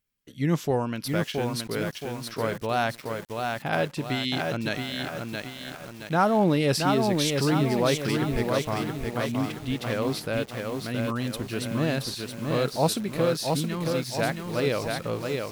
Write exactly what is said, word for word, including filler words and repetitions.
Uniform inspections with Troy Black, Troy Black had to be a nightmare. Not only as he is extremely likely to pick up on minute details that many Marines would just miss, but also because he knows the exact layouts of